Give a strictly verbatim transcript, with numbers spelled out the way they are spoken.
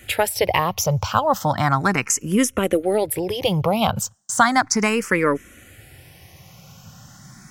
trusted apps, and powerful analytics used by the world's leading brands. Sign up today for your